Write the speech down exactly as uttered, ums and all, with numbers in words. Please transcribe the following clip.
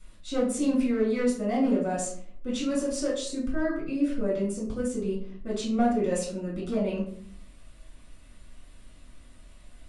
She had seen fewer years than any of us, but she was of such superb Evehood and simplicity that she mothered us from the beginning.